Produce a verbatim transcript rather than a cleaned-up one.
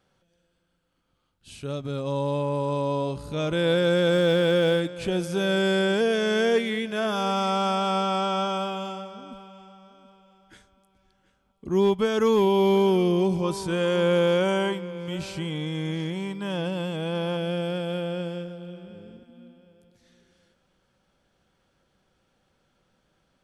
شب آخره که زینب روبرو حسین میشینه،